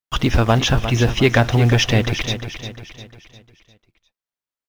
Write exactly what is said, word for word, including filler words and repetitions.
die Verwandtschaft dieser vier Gattungen bestätigt.